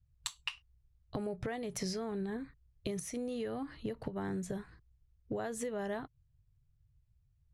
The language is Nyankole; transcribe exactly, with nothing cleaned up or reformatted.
Omu puraneti zoona ensi niyo y'okubanza wazibara